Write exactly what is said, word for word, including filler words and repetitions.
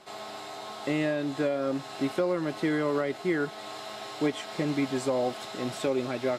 and um, the filler material right here, which can be dissolved in sodium hydroxide.